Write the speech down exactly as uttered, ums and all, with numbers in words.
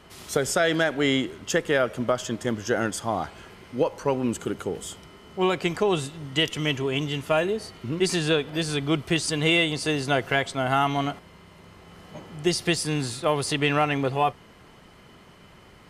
So say, Matt, we check our combustion temperature and it's high. What problems could it cause? Well, it can cause detrimental engine failures. Mm-hmm. This is a this is a good piston here. You can see there's no cracks, no harm on it. This piston's obviously been running with high